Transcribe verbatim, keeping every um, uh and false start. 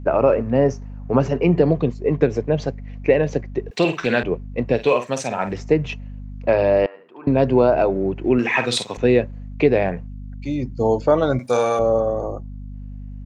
لاراء الناس. ومثلا انت ممكن انت بذات نفسك تلاقي نفسك تلقي ندوه، انت تقف مثلا على الستيج آه تقول ندوه او تقول حاجه ثقافيه كده يعني. اكيد هو فعلا انت